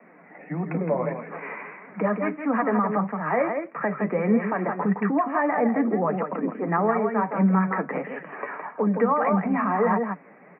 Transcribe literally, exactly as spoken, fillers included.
Guten Morgen. Der Sitzu hat im Apostol, Präsident von der Kulturhalle in den Urjorn, genauer gesagt in Marrakesch. Und dort in die Halle